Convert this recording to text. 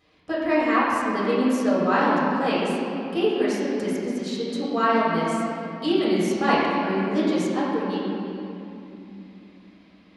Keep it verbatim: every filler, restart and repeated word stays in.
But perhaps living in so wild a place gave her some disposition to wildness, even in spite of her religious upbringing.